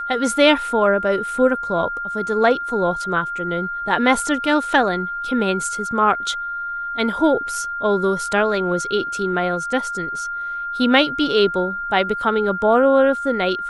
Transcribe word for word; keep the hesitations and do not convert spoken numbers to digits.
It was therefore about four o'clock of a delightful autumn afternoon that Mister Gilfillan commenced his march, in hopes, although Stirling was eighteen miles distant, he might be able, by becoming a borrower of the night